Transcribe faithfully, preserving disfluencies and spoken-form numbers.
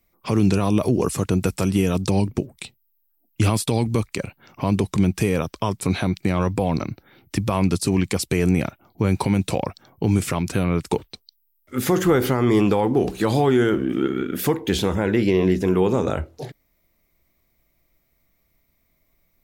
har under alla år fört en detaljerad dagbok. I hans dagböcker har han dokumenterat allt från hämtningar av barnen till bandets olika spelningar och en kommentar om hur framträdandet gått. Först var jag fram min dagbok. Jag har ju fyrtio sådana här, ligger i en liten låda där.